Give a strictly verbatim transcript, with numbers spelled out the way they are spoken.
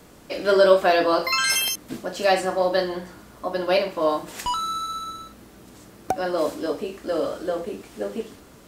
The little photo book. What you guys have all been all been waiting for. A little little peek, little little peek, little peek.